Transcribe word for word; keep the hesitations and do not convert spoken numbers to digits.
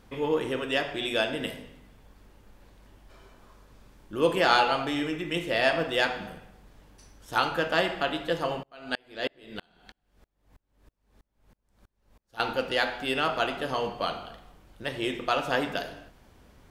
හෝ එහෙම දෙයක් පිළිගන්නේ නැහැ. ලෝකයේ ආරම්භ වීමේදී මේ සෑම දෙයක්ම සංකතයි පටිච්ච සමුප්පන්නයි කියලායි පෙන්නන්නේ. සංකතයක් තියෙනවා පටිච්ච සමුප්පන්නයි. එන හේතුඵල සහිතයි.